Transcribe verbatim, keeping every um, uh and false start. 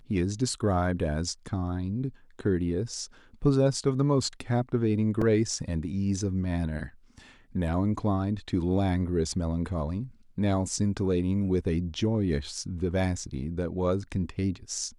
He is described as kind, courteous, possessed of the most captivating grace and ease of manner, now inclined to languorous melancholy, now scintillating with a joyous vivacity that was contagious.